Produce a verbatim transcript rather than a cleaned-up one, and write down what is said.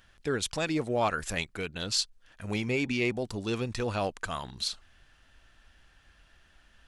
There is plenty of water, thank goodness, and we may be able to live until help comes.